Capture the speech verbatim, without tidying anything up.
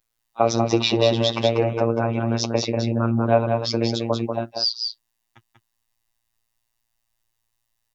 Els antics xinesos creien que el tall era una espècie d'animal moral amb excel·lents qualitats.